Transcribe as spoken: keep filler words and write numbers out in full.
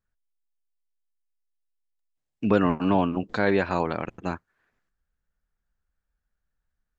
Bueno, no, nunca he viajado, la verdad.